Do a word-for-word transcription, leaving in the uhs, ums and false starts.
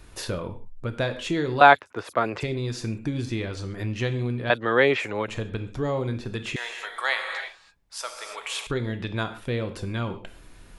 So, but that cheer lacked the spontaneous enthusiasm and genuine admiration which had been thrown into the cheering for Grant, something which Springer did not fail to note.